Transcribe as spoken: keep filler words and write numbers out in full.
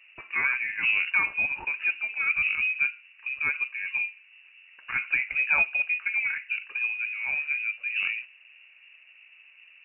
对于我大多和监督官的身份存在着举动，但对比较到底可用来只可有人好人的这类。